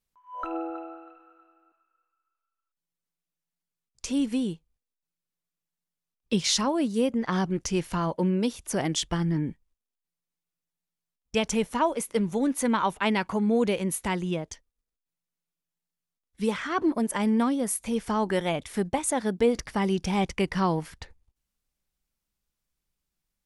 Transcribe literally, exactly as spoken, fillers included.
T V. Ich schaue jeden Abend T V, um mich zu entspannen. Der T V ist im Wohnzimmer auf einer Kommode installiert. Wir haben uns ein neues T V-Gerät für bessere Bildqualität gekauft.